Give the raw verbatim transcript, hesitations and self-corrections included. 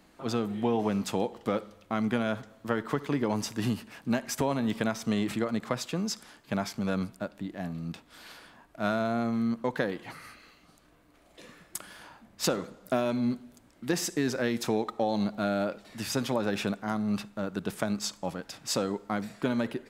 That was a whirlwind talk, but I'm going to very quickly go on to the next one, and you can ask me, if you've got any questions, you can ask me them at the end. Um, okay. So, um, this is a talk on uh, decentralization and uh, the defense of it. So I'm going to make it